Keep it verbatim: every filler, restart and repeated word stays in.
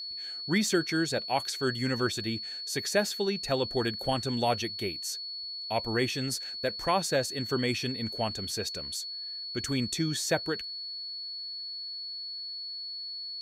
Researchers at Oxford University successfully teleported quantum logic gates, operations that process information in quantum systems, between two separate